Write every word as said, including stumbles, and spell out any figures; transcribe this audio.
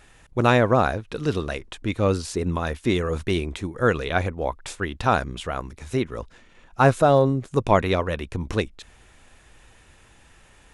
When I arrived, a little late, because in my fear of being too early I had walked three times round the cathedral, I found the party already complete.